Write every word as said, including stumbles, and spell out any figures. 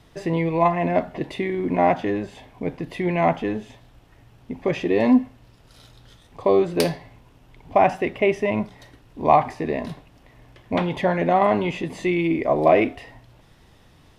And you line up the two notches with the two notches. You push it in, close the plastic casing, locks it in. When you turn it on, you should see a light